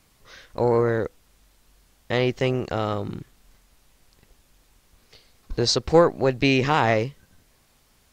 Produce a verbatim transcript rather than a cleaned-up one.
or anything, um, the support would be high,